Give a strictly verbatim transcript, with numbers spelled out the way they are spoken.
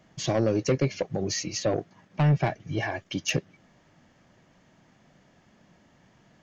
所累積的服務時數，頒發以下傑出